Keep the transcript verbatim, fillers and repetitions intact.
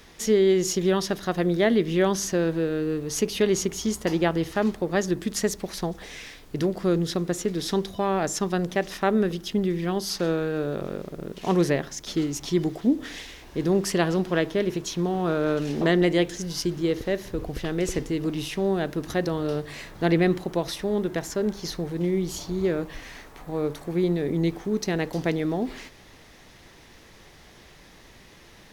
Ces, ces violences intrafamiliales, les violences euh, sexuelles et sexistes à l'égard des femmes progressent de plus de seize pour cent. Et donc, euh, nous sommes passés de cent trois à cent vingt-quatre femmes victimes de violences euh, en Lozère, ce qui est, ce qui est beaucoup. Et donc, c'est la raison pour laquelle, effectivement, euh, Madame la directrice du C D F F confirmait cette évolution à peu près dans, dans les mêmes proportions de personnes qui sont venues ici euh, pour euh, trouver une, une écoute et un accompagnement.